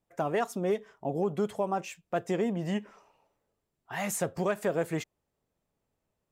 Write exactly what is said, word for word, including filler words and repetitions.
inverse, mais en gros deux trois matchs pas terribles, il dit ouais, ça pourrait faire réfléchir.